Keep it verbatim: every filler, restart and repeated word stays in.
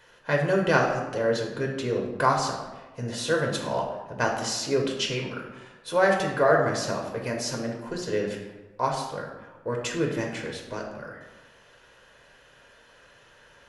I have no doubt that there is a good deal of gossip in the servants' hall about this sealed chamber, so I have to guard myself against some inquisitive ostler or too adventurous butler.